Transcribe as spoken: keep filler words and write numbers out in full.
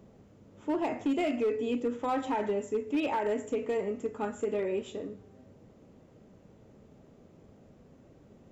Foo had pleaded guilty to four charges with three others taken into consideration.